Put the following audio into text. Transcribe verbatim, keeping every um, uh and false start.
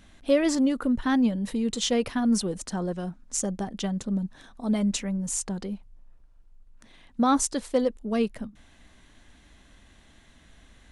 "Here is a new companion for you to shake hands with, Tulliver," said that gentleman on entering the study. "Master Philip Wakem."